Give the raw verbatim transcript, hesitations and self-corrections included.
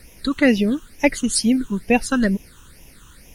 Cette occasion accessible aux personnes à mobilité réduite.